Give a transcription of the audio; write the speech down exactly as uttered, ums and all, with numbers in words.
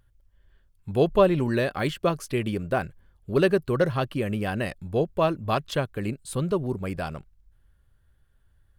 போபாலில் உள்ள ஐஷ்பாக் ஸ்டேடியம் தான் உலகத் தொடர் ஹாக்கி அணியான போபால் பாத்ஷாக்களின் சொந்த ஊர் மைதானம்.